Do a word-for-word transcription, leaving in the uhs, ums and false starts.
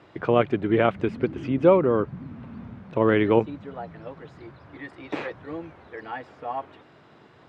collected, do we have to spit the seeds out, or it's all ready to go? Seeds are like an okra seed. You just eat straight through them. They're nice, soft.